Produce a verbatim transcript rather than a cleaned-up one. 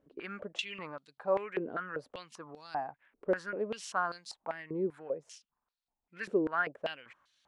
The importuning of the cold and unresponsive wire presently was silenced by a new voice, little like that of